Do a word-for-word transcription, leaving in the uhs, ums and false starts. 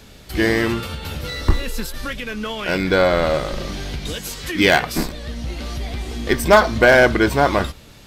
game. This is freaking annoying. And uh, Let's do yeah, this. It's not bad, but it's not my